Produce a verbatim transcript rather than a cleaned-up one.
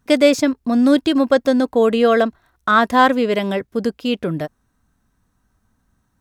ഏകദേശം മുന്നൂറ്റിമുപ്പത്തൊന്ന് കോടിയോളം ആധാർ വിവരങ്ങൾ പുതുക്കിയിട്ടുണ്ട്.